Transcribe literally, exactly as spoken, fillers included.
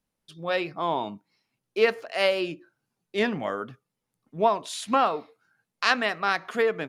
way home. If a N-word won't smoke, I'm at my crib and